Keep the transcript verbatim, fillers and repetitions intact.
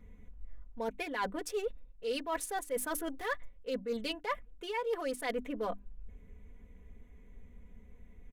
ମତେ ଲାଗୁଛି ଏଇ ବର୍ଷ ଶେଷ ସୁଦ୍ଧା ଏ ବିଲ୍ଡିଂଟା ତିଆରି ହୋଇସାରିଥିବ ।